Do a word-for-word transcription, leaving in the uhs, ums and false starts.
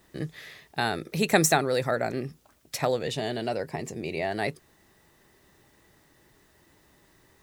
Um, he comes down really hard on television and other kinds of media, and I